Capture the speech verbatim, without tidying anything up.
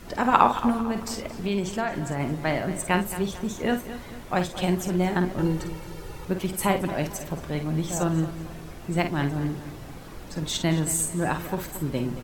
Aber auch nur mit wenig Leuten sein, weil uns ganz wichtig ist, euch kennenzulernen und wirklich Zeit mit euch zu verbringen und nicht so ein, wie sagt man, so ein, so ein schnelles null acht fünfzehn Ding.